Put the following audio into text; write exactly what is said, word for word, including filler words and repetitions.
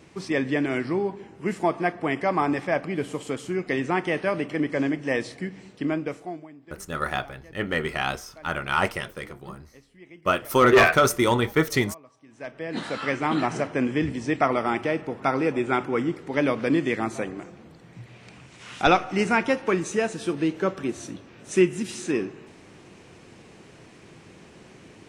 Si elles viennent un jour, rue Frontenac point com a en effet appris de sources sûres que les enquêteurs des crimes économiques de la S Q qui mènent de front au moins... That's never happened. It maybe has. I don't know. I can't think of one. But Florida Gulf Coast, the only fifteen... Lorsqu'ils appellent ou se présentent dans certaines villes visées par leur enquête pour parler à des employés qui pourraient leur donner des renseignements. Alors, les enquêtes policières, c'est sur des cas précis. C'est difficile.